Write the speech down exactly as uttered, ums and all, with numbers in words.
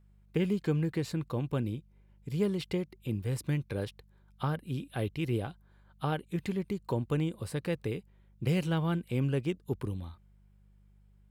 Telecommunication company, real estate investment trust R E I T ᱨᱮᱭᱟᱜ ᱟᱨ utility company ᱟᱥᱚᱠᱟᱭᱛᱮ ᱰᱷᱮᱨ ᱞᱟᱵᱷᱟᱱ ᱮᱢ ᱞᱟᱹᱜᱤᱫ ᱩᱯᱨᱩᱢᱟ ᱾